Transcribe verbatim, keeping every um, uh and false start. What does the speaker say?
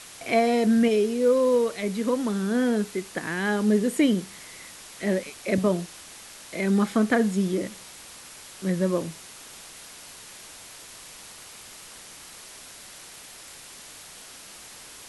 É meio. É de romance e tal, mas assim, é, é bom. É uma fantasia, mas é bom.